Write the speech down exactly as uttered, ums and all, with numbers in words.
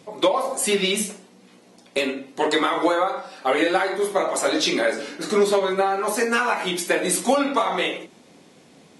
dos C Ds en, porque me da hueva abrir el iTunes para pasarle chingadas. Es que no sabes nada, no sé nada, hipster, discúlpame.